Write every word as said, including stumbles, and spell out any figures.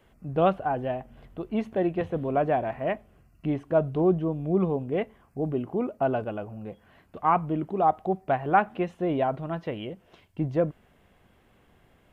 दस आ जाए। तो इस तरीके से बोला जा रहा है कि इसका दो जो मूल होंगे वो बिल्कुल अलग अलग होंगे। तो आप बिल्कुल आपको पहला केस से याद होना चाहिए कि जब